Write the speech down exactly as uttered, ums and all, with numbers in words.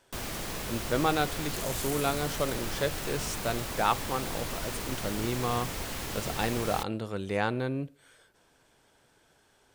Und wenn man natürlich auch so lange schon im Geschäft ist, dann darf man auch als Unternehmer das ein oder andere lernen.